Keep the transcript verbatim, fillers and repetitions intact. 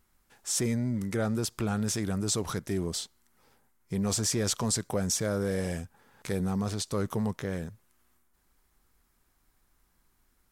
sin grandes planes y grandes objetivos. Y no sé si es consecuencia de que nada más estoy como que